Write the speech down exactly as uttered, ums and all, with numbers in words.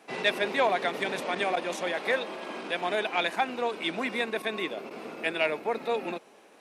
defendió la canción española Yo soy aquel de Manuel Alejandro y muy bien defendida. En el aeropuerto uno